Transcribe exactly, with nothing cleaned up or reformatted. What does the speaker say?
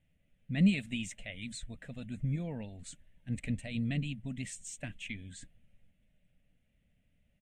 Many of these caves were covered with murals and contain many Buddhist statues.